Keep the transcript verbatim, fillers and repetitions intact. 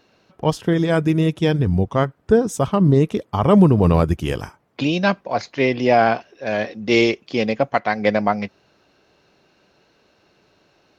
ඔස්ට්‍රේලියා දිනය කියන්නේ මොකක්ද සහ මේකේ අරමුණු මොනවද කියලා. Clean Up Australia Day කියන එක පටන්ගෙන මම